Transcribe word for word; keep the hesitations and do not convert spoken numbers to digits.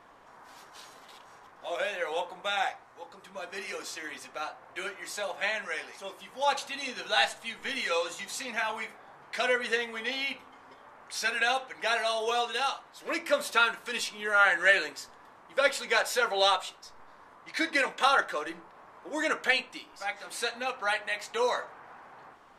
Oh, hey there, welcome back. Welcome to my video series about do-it-yourself hand railing. So if you've watched any of the last few videos, you've seen how we've cut everything we need, set it up, and got it all welded out. So when it comes time to finishing your iron railings, you've actually got several options. You could get them powder coated, but we're going to paint these. In fact, I'm setting up right next door.